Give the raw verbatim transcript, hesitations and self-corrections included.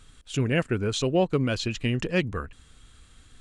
Soon after this, a welcome message came to Egbert.